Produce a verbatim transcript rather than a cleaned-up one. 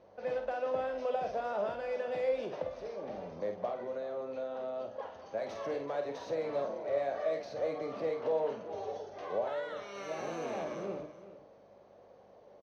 Tinatanungan mula sa hanay ng A. May bago na yun na uh, Extreme Magic Sing uh, X eighteen K Gold. Why?